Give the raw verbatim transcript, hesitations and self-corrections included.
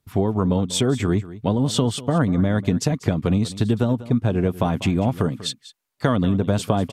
for remote surgery, while also spurring American tech companies to develop competitive five G offerings. Currently, the best five